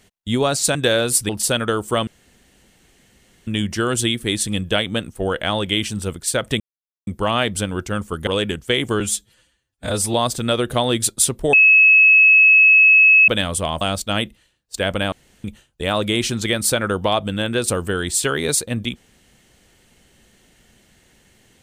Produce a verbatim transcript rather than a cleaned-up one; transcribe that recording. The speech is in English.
U S Sendez, the senator from New Jersey, facing indictment for allegations of accepting bribes in return for related favors, has lost another colleague's support. Stabenow's off last night. Stabenow, the allegations against Senator Bob Menendez are very serious and deep.